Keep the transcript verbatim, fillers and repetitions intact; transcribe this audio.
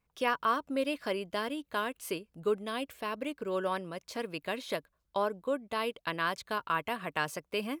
क्या आप मेरे ख़रीदारी कार्ट से good night fabric roll on मच्छर विकर्षक और गुडडाइट अनाज का आटा हटा सकते हैं?